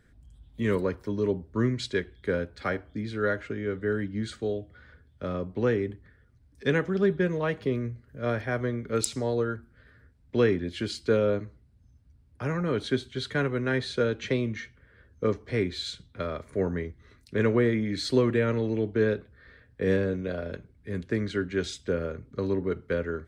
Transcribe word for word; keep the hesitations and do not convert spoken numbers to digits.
you know, like the little broomstick uh, type. These are actually a very useful uh, blade. And I've really been liking uh, having a smaller blade. It's just, uh, I don't know, it's just, just kind of a nice uh, change of pace uh, for me. In a way, you slow down a little bit, and, uh, and things are just uh, a little bit better.